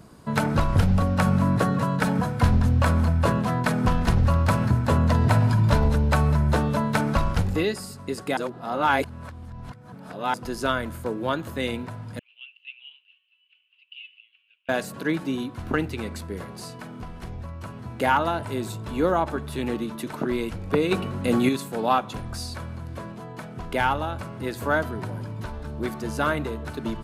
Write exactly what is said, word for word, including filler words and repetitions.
This is Gazo Alai. Alai is designed for one thing and one thing only, to give you the best three D printing experience. Gala is your opportunity to create big and useful objects. Gala is for everyone. We've designed it to be